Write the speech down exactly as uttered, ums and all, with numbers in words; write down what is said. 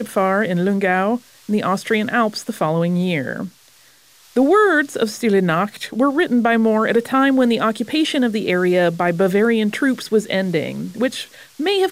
Far in Lungau in the Austrian Alps the following year. The words of Stille Nacht were written by Moore at a time when the occupation of the area by Bavarian troops was ending, which may have